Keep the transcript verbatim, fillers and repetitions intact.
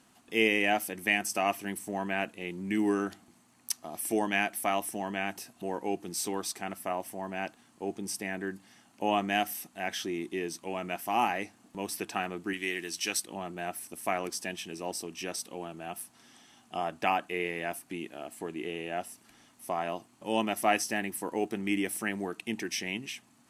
A A F, Advanced Authoring Format, a newer uh, format, file format, more open source kind of file format, open standard. O M F actually is O M F I, most of the time abbreviated as just O M F. The file extension is also just O M F. Uh, .aaf be, uh, for the A A F file. O M F I standing for Open Media Framework Interchange.